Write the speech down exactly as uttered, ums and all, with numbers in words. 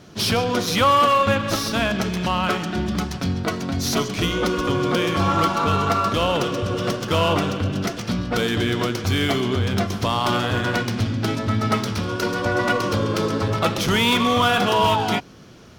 Show us your lips and mine, so keep the miracle going, going, baby, we're doing fine. A dream went walking.